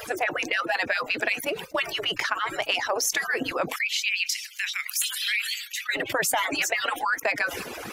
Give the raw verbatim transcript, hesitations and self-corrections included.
the family know that about me, but I think when you become a hoster, you appreciate the host. one hundred percent the amount of work that goes